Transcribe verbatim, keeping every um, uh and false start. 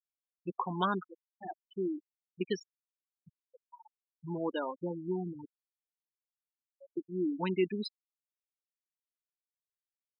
you command yourself to, because model, their role model, you, when they do